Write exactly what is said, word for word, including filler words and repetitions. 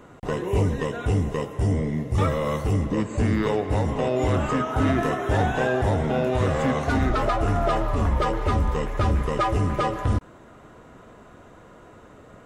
Esse é o Ramon S T, Ramon, Ramon S T.